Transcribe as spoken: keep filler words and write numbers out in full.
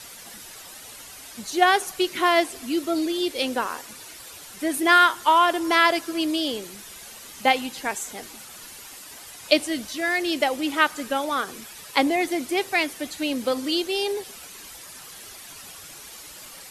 Just because you believe in God does not automatically mean that you trust him. It's a journey that we have to go on. And there's a difference between believing